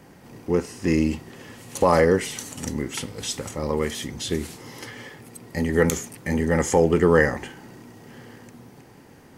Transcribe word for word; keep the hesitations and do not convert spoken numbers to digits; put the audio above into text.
with the pliers. Let me move some of this stuff out of the way so you can see. And you're going to and you're going to fold it around.